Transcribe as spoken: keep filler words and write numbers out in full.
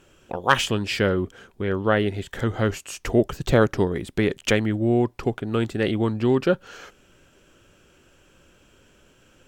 a wrestling show where Ray and his co-hosts talk the territories, be it Jamie Ward talking nineteen eighty-one Georgia,